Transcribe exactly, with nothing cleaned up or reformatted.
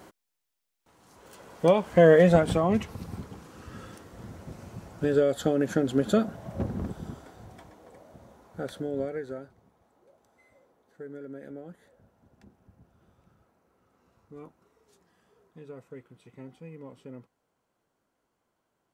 Well, here it is outside. There's our tiny transmitter. How small that is, eh? three millimeter mic. Well, here's our frequency counter, you might have seen them.